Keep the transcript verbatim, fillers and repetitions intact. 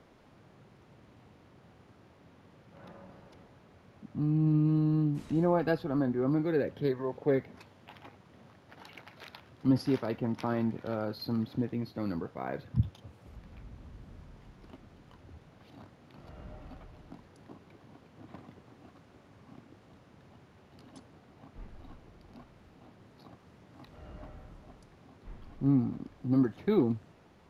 Mm, you know what? That's what I'm gonna do. I'm gonna go to that cave real quick. I'm gonna see if I can find uh, some smithing stone number five. Hmm, number two.